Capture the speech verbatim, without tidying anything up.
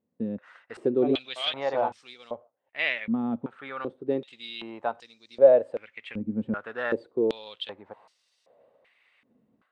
eh, essendo lingue straniere confluivano, eh, ma confluivano studenti di tante lingue diverse, perché c'è chi faceva tedesco, c'è chi faceva